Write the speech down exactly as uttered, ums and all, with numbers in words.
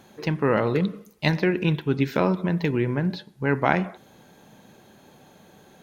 temporarily entered into a development agreement whereby